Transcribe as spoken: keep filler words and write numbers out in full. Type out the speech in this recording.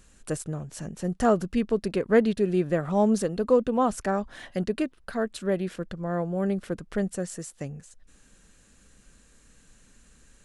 this nonsense and tell the people to get ready to leave their homes and to go to Moscow and to get carts ready for tomorrow morning for the princess's things.